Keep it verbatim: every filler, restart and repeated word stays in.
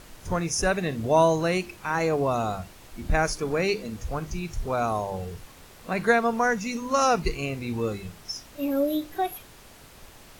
twenty-seven in Wall Lake, Iowa. He passed away in twenty twelve. My Grandma Margie loved Andy Williams. Here we go.